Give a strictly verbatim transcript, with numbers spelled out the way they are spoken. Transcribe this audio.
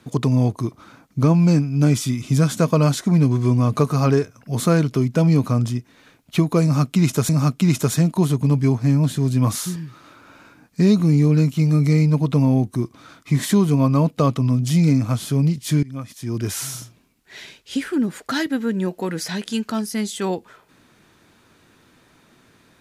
ことが多く、顔面ないし膝下から足首の部分が赤く腫れ、押さえると痛みを感じ、境界がはっきりした線がはっきりした線光色の病変を生じます。うん、A 群溶連菌が原因のことが多く、皮膚症状が治った後の腎炎発症に注意が必要です。皮膚の深い部分に起こる細菌感染症、